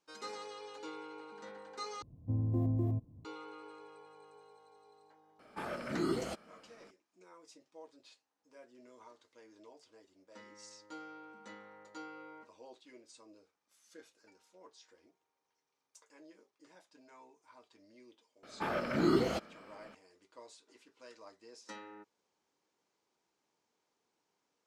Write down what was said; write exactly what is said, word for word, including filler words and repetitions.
Okay, now it's important that you know how to play with an alternating bass. The whole tune is on the fifth and the fourth string, and you, you have to know how to mute also with your right hand, because if you play it like this,